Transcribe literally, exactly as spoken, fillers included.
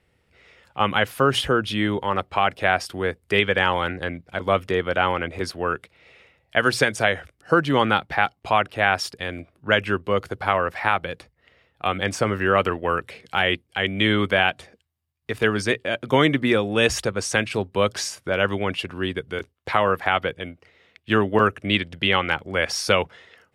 Um, I first heard you on a podcast with David Allen, and I love David Allen and his work. Ever since I heard you on that pa- podcast and read your book, The Power of Habit, um, and some of your other work, I, I knew that if there was a, going to be a list of essential books that everyone should read, that The Power of Habit and your work needed to be on that list. So